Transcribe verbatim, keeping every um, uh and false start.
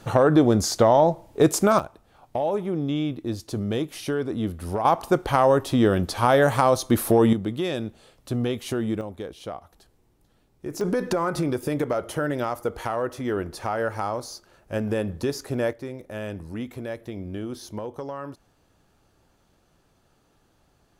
Hard to install? It's not. All you need is to make sure that you've dropped the power to your entire house before you begin to make sure you don't get shocked. It's a bit daunting to think about turning off the power to your entire house and then disconnecting and reconnecting new smoke alarms.